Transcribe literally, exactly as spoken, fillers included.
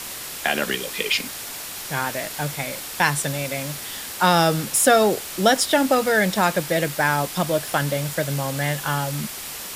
at every location. Got it. Okay. Fascinating. Um, so let's jump over and talk a bit about public funding for the moment. Um,